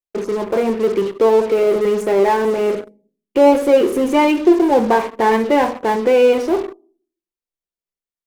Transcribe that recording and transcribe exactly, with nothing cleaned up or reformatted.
sino por ejemplo TikToker, Instagramer, que se, sí se ha visto como bastante, bastante eso.